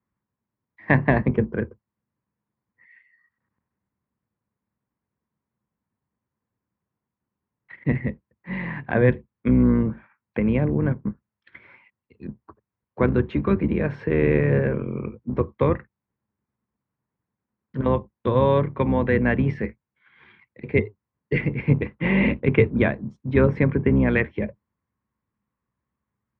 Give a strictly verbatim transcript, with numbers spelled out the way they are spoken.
Qué entrete. A ver, mm, tenía alguna. Cuando chico quería ser doctor, no doctor como de narices. Es que, es que ya, yo siempre tenía alergia.